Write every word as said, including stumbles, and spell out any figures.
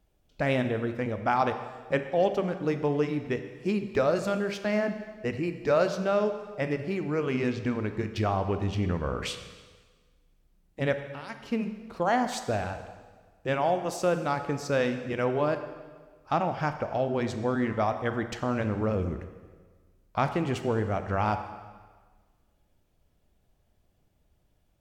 understand everything about it, and ultimately believe that he does understand, that he does know, and that he really is doing a good job with his universe. And if I can grasp that, then all of a sudden I can say, you know what? I don't have to always worry about every turn in the road. I can just worry about driving.